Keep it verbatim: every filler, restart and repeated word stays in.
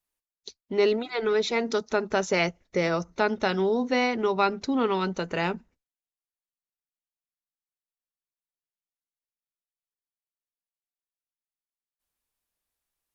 Nel millenovecentottantasette, ottantanove, novantuno, novantatré.